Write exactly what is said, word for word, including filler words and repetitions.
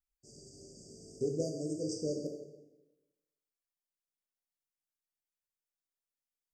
एक बार medical store पर